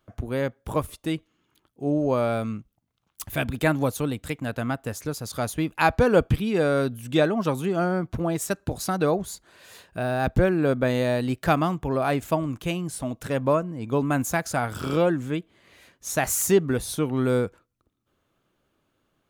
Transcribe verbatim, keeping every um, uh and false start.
pourrait profiter aux euh, fabricants de voitures électriques, notamment Tesla. Ça sera à suivre. Apple a pris euh, du galon aujourd'hui, un virgule sept pour cent de hausse. Euh, Apple, ben, les commandes pour le iPhone quinze sont très bonnes et Goldman Sachs a relevé sa cible sur le